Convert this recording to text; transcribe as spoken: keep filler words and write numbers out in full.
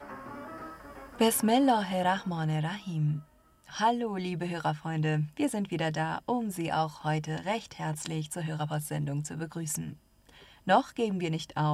Bismillahirrahmanirrahim. Hallo liebe Hörerfreunde, wir sind wieder da, um Sie auch heute recht herzlich zur Hörerpost-Sendung zu begrüßen. Noch geben wir nicht auf.